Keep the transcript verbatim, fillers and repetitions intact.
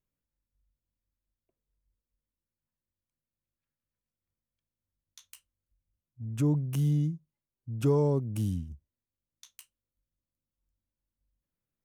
Jógí, jọ́ọ̀gì.